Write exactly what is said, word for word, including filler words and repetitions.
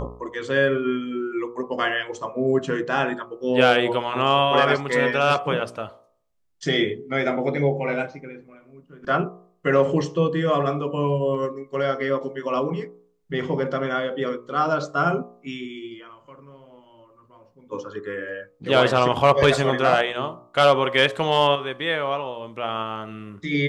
porque es el un grupo que a mí me gusta mucho y tal, y tampoco... Ya, y como no había muchas que, entradas, pues ya está. Sí, no, y tampoco tengo colegas así que les mole mucho y tal, pero justo, tío, hablando con un colega que iba conmigo a la uni, me dijo que él también había pillado entradas, tal, y a lo mejor no nos vamos juntos, así que... que ya, bueno, pues a lo mejor os podéis encontrar ahí, ¿no? Claro, porque es como de pie o algo, en plan... Sí.